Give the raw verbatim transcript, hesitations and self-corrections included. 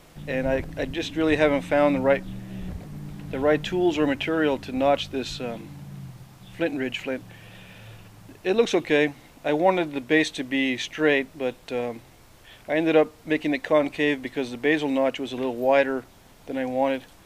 and I, I just really haven't found the right the right tools or material to notch this um, flint ridge flint. It looks okay. I wanted the base to be straight, but um, I ended up making it concave because the basal notch was a little wider than I wanted.